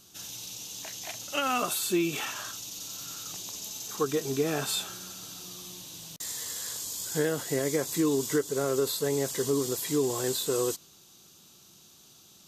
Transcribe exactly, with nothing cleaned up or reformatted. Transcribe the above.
Uh, let's see if we're getting gas. Well, yeah, I got fuel dripping out of this thing after moving the fuel line, so it's